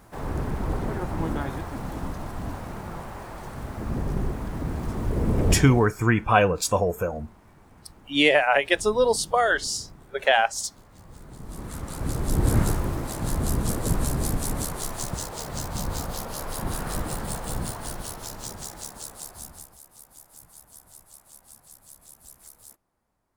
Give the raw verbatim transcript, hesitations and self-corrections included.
Two or three pilots the whole film. Yeah, it gets a little sparse, the cast.